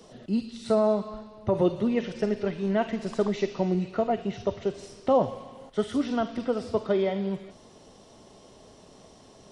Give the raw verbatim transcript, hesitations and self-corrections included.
i co powoduje, że chcemy trochę inaczej ze sobą się komunikować niż poprzez to, co służy nam tylko zaspokojeniu